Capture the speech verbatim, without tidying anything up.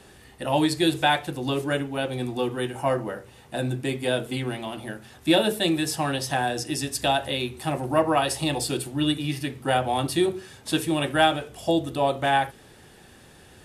It always goes back to the load-rated webbing and the load-rated hardware and the big uh, V-ring on here. The other thing this harness has is it's got a kind of a rubberized handle, so it's really easy to grab onto. So if you want to grab it, hold the dog back,